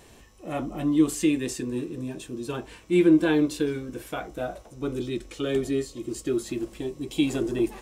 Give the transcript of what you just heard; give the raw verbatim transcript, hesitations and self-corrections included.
Um, and you'll see this in the in the actual design, even down to the fact that when the lid closes, you can still see the, the keys underneath.